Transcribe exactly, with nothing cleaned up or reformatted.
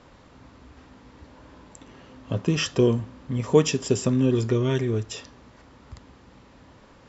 а ты что не хочеться со мной разговаривать